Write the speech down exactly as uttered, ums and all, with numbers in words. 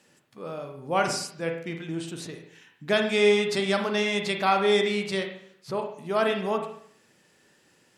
uh, words that people used to say. Gange, che Yamune, che Kaveri, che. So you are invoking.